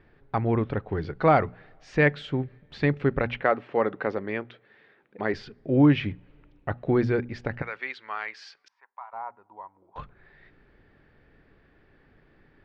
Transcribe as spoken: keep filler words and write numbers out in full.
amor outra coisa. Claro, sexo sempre foi praticado fora do casamento, mas hoje a coisa está cada vez mais separada do amor.